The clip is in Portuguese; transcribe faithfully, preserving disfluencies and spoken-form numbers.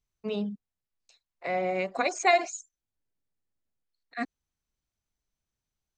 Me. É, quais séries?